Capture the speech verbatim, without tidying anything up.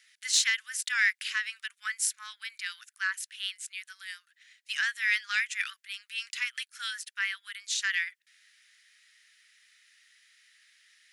The shed was dark, having but one small window with glass panes near the loom, the other and larger opening being tightly closed by a wooden shutter.